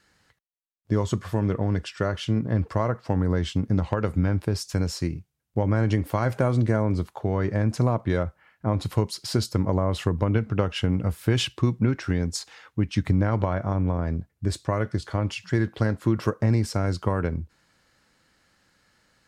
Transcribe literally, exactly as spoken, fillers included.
They also perform their own extraction and product formulation in the heart of Memphis, Tennessee. While managing five thousand gallons of koi and tilapia, Ounce of Hope's system allows for abundant production of fish poop nutrients, which you can now buy online. This product is concentrated plant food for any size garden.